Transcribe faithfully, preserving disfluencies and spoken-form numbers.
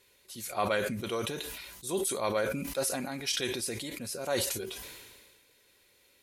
Tief arbeiten bedeutet, so zu arbeiten, dass ein angestrebtes Ergebnis erreicht wird.